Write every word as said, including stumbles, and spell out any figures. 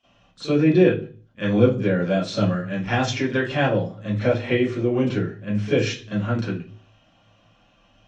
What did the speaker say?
So they did, and lived there that summer, and pastured their cattle, and cut hay for the winter, and fished and hunted.